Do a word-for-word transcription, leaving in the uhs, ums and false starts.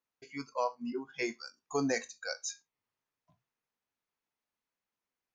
Airfield of New Haven, Connecticut.